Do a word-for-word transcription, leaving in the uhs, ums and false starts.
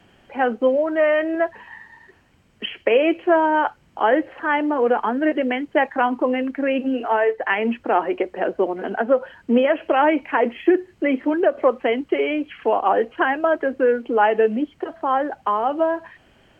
Personen später Alzheimer oder andere Demenzerkrankungen kriegen als einsprachige Personen. Also Mehrsprachigkeit schützt nicht hundertprozentig vor Alzheimer, das ist leider nicht der Fall, aber